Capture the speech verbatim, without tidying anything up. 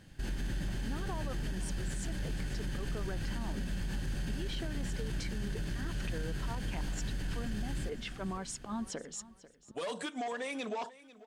Not all of them specific to Boca Raton. Be sure to stay tuned after the podcast for a message from our sponsors. Well, good morning and welcome.